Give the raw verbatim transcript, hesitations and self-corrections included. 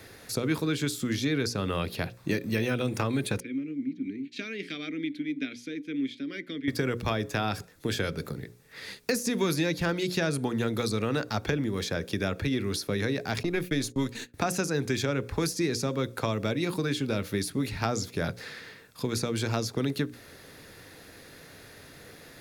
حسابی خودش رو سوژه رسانه‌ها کرد. یعنی الان تمام چت‌های من رو میدونه. شرح این خبر رو میتونید در سایت مجتمع کامپیوتر پایتخت مشاهده کنید. استیو وزنیاک هم یکی از بنیانگذاران اپل میباشد که در پی رسوایی‌های اخیر فیسبوک پس از انتشار پستی حساب کاربری خودش رو در فیسبوک حذف کرد. خب حسابش رو حذف کنه که